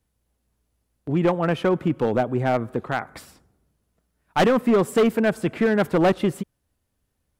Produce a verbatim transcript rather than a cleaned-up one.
We don't want to show people that we have the cracks. I don't feel safe enough, secure enough to let you see